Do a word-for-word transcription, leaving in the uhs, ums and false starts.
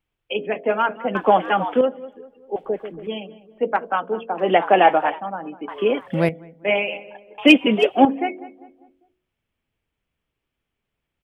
Exactement, ça nous concerne tous au quotidien. Tu sais, par tantôt, je parlais de la collaboration dans les équipes. Oui. Ben, tu sais, on sait